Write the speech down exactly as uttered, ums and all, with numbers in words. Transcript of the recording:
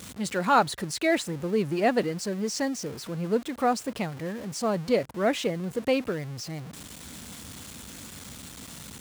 Mister Hobbs could scarcely believe the evidence of his senses when he looked across the counter and saw Dick rush in with the paper in his hand.